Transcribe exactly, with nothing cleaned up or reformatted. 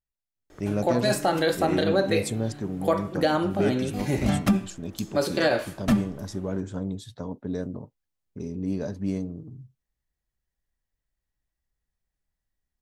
Chordnya standar-standar eh, banget ya. Chord gampang ini. ¿no? Es, es un equipo que, que también hace varios años estaba peleando eh, ligas bien